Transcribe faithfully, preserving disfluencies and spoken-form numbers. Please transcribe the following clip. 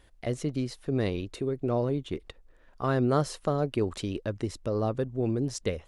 as it is for me to acknowledge it. I am thus far guilty of this beloved woman's death,